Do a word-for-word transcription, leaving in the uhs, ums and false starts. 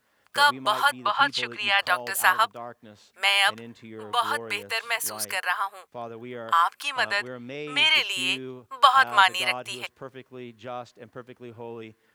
का बहुत बहुत शुक्रिया डॉक्टर साहब। मैं अब बहुत बेहतर महसूस कर रहा हूँ। आपकी मदद मेरे लिए बहुत मायने रखती है।